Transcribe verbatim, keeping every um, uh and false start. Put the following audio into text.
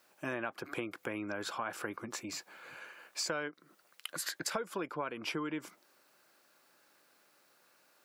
and then up to pink being those high frequencies. So it's, it's hopefully quite intuitive.